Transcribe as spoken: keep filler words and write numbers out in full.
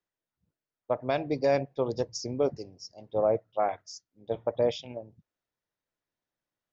But men began to reject simple things and to write tracts, interpretation and